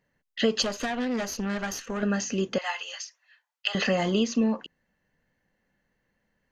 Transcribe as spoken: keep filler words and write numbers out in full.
Rechazaban las nuevas formas literarias, el realismo